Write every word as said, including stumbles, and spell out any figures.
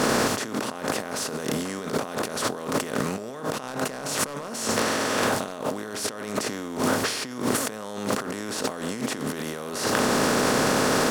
to podcasts so that you in the podcast world get more podcasts from us. Uh, we are starting to shoot, film, produce our YouTube videos